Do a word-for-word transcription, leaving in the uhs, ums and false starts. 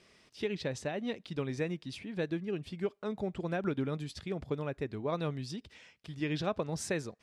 Thierry Chassagne, qui dans les années qui suivent va devenir une figure incontournable de l'industrie en prenant la tête de Warner Music, qu'il dirigera pendant seize ans.